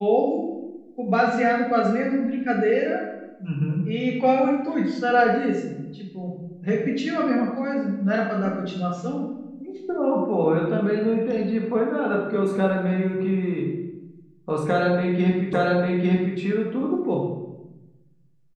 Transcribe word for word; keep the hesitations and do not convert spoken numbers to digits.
ou baseado com as mesmas brincadeiras. Uhum. E qual é o intuito? Será disso? Tipo, repetiu a mesma coisa? Não era para dar continuação? Então, pô, eu também não entendi, foi nada, porque os caras meio que. Os caras meio que, repi- cara meio que repetiram tudo, pô.